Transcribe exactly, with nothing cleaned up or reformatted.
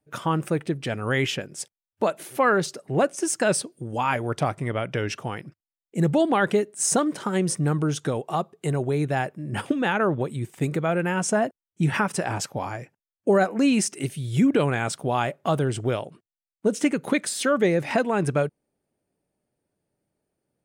conflict of generations. But first, let's discuss why we're talking about Dogecoin. In a bull market, sometimes numbers go up in a way that no matter what you think about an asset, you have to ask why. Or at least, if you don't ask why, others will. Let's take a quick survey of headlines about